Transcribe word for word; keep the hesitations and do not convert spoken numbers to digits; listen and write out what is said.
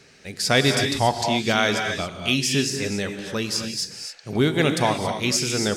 Excited to talk to you guys about aces and their places. And we're going to talk about aces and their